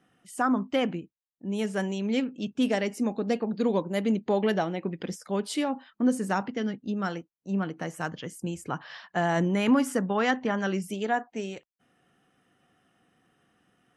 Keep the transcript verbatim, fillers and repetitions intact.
samom tebi nije zanimljiv i ti ga recimo kod nekog drugog ne bi ni pogledao, neko bi preskočio, onda se zapitaj ima li, ima li taj sadržaj smisla. E, nemoj se bojati analizirati